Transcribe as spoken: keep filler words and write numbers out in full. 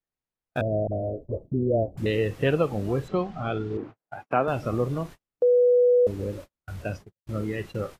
uh, costillas de cerdo con hueso al, asadas al horno. Bueno, fantástico. No había hecho